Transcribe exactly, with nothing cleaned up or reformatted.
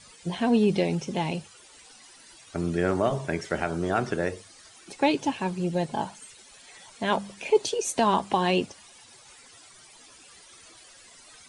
And how are you doing today? I'm doing well. Thanks for having me on today. It's great to have you with us. Now, could you start by